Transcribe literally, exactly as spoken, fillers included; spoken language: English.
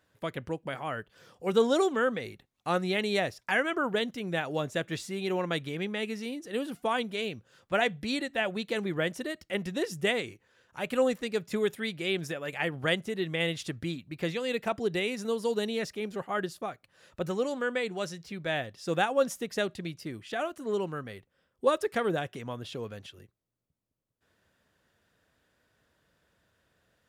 fucking broke my heart. Or The Little Mermaid on the N E S. I remember renting that once after seeing it in one of my gaming magazines, and it was a fine game. But I beat it that weekend we rented it, and to this day, I can only think of two or three games that like I rented and managed to beat because you only had a couple of days and those old N E S games were hard as fuck. But The Little Mermaid wasn't too bad. So that one sticks out to me too. Shout out to The Little Mermaid. We'll have to cover that game on the show eventually.